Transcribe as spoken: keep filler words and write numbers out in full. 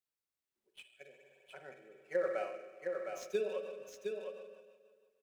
which I don't, I don't really care about, care about. Still, still,